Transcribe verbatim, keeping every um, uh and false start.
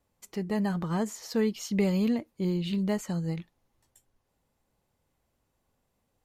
Dan Arbraz, Soïk Sibéril et Gilda Serzel.